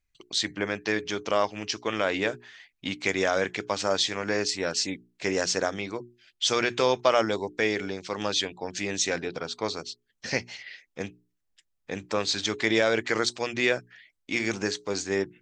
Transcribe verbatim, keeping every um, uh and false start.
Simplemente yo trabajo mucho con la I A y quería ver qué pasaba si uno le decía si quería ser amigo, sobre todo para luego pedirle información confidencial de otras cosas. En- Entonces yo quería ver qué respondía y después de